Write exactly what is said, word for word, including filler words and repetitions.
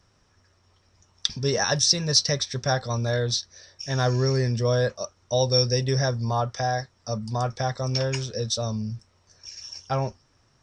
But yeah, I've seen this texture pack on theirs, and I really enjoy it. Although they do have mod pack a mod pack on theirs. It's um, I don't